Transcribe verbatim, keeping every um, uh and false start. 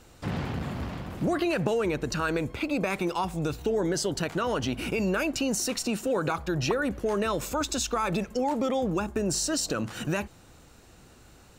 Working at Boeing at the time and piggybacking off of the Thor missile technology, in nineteen sixty-four, Doctor Jerry Pournelle first described an orbital weapons system that